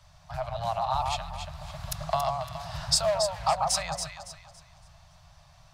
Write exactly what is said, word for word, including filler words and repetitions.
having a lot of options. Um, so I would say it's